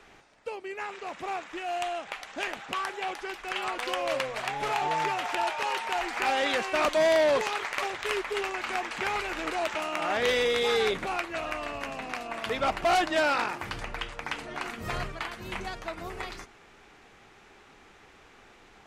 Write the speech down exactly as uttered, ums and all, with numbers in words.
Dominando Francia, España ochenta y ocho, Francia setenta y seis. Ahí estamos. Cuarto título de campeones de Europa. Ahí. España. ¡Viva España! Como una